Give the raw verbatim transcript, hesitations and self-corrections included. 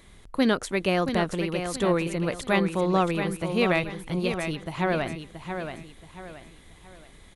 Quinnox regaled Quinnox Beverly regaled with stories Beverly in which Grenfell Lorry was the hero and Yetive the heroine.